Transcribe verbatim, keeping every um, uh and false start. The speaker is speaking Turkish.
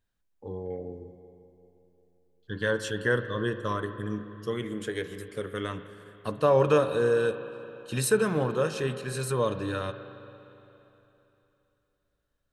O şeker şeker tabii tarih benim çok ilgimi çeker Hititler falan. Hatta orada e, kilise de mi orada? Şey kilisesi vardı ya.